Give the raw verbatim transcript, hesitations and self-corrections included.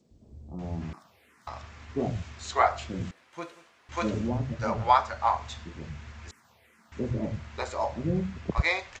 um, scratch. Put put the water out. That's all. That's all. Okay.